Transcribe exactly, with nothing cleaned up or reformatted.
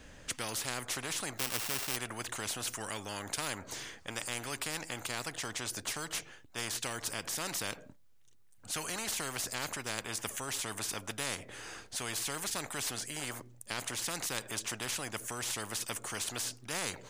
Bells have traditionally been associated with Christmas for a long time. In the Anglican and Catholic churches, the church day starts at sunset, so any service after that is the first service of the day. So a service on Christmas Eve after sunset is traditionally the first service of Christmas Day.